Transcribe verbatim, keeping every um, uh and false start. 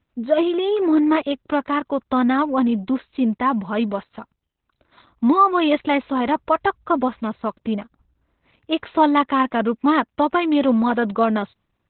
जहिल्यै मनमा एक प्रकारको तनाव अनि दुश्चिन्ता भइबस्छ। म अब यसलाई सहेर पटक्क बस्न सक्दिनँ। एक सल्लाहकारका रूपमा तपाईँ मेरो मद्दत गर्न